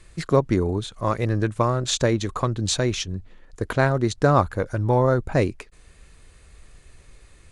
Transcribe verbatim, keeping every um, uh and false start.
These globules are in an advanced stage of condensation. The cloud is darker and more opaque.